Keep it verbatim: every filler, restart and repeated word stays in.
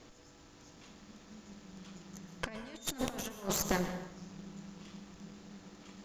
Конечно, пожалуйста.